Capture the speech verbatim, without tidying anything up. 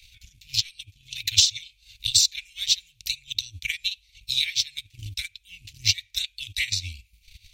proposat la publicació els que no hagin obtingut el premi i hagen aportat un projecte o tesi.